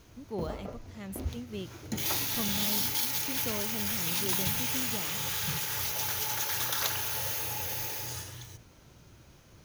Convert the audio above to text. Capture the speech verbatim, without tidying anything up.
của Epoch Times tiếng Việt. Hôm nay, chúng tôi hân hạnh gửi đến quý khán giả